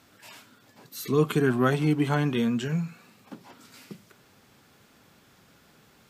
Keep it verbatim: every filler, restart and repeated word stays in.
It's located right here behind the engine.